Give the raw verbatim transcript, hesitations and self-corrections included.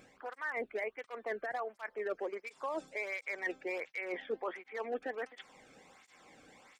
forma en que hay que contentar a un partido político eh, en el que eh, su posición muchas veces